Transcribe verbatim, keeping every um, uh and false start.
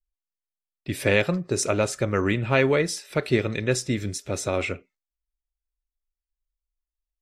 Die Fähren des Alaska Marine Highways verkehren in der Stevens Passage.